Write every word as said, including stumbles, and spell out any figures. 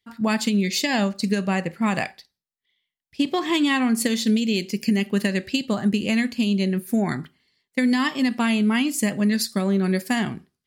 watching your show to go buy the product. People hang out on social media to connect with other people and be entertained and informed. They're not in a buying mindset when they're scrolling on their phone.